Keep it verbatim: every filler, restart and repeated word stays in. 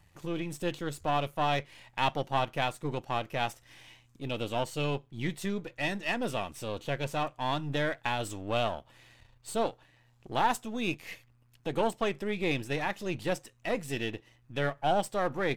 including Stitcher, Spotify, Apple Podcasts, Google Podcasts. You know, there's also YouTube and Amazon, so check us out on there as well. So, last week, the Gulls played three games. They actually just exited their All-Star break